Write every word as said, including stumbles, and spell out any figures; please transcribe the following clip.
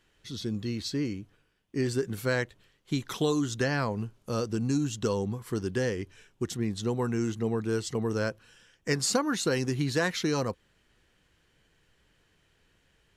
in D C is that, in fact, he closed down uh, the news dome for the day, which means no more news, no more this, no more that. And some are saying that he's actually on a